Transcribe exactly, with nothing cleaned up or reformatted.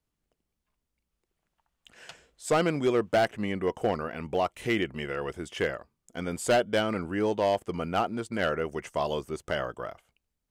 Simon Wheeler backed me into a corner and blockaded me there with his chair, and then sat down and reeled off the monotonous narrative which follows this paragraph.